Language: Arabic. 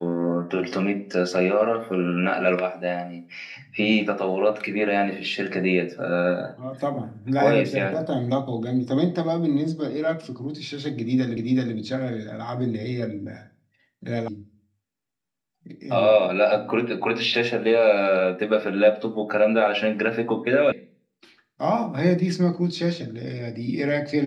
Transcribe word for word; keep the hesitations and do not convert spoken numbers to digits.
و300 سيارة في النقلة الواحدة يعني. في تطورات كبيرة يعني في الشركة ديت ف اه طبعا، لا هي كويس يعني. شركات عملاقه وجامده. طب انت بقى بالنسبه ايه رايك في كروت الشاشه الجديده الجديده اللي بتشغل الالعاب اللي هي ال- الالعاب ال- اه لا، كروت كروت الشاشة اللي هي بتبقى في اللابتوب والكلام ده علشان الجرافيك وكده. اه هي دي اسمها كروت شاشه اللي هي دي، ايه رايك فيها؟